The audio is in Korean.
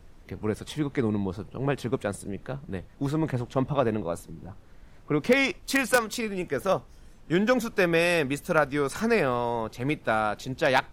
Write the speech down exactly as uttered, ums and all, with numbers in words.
이렇게 물에서 즐겁게 노는 모습 정말 즐겁지 않습니까? 네, 웃으면 계속 전파가 되는 것 같습니다. 그리고 케이 칠삼칠이님께서 윤정수 때문에 미스터 라디오 사네요. 재밌다. 진짜 약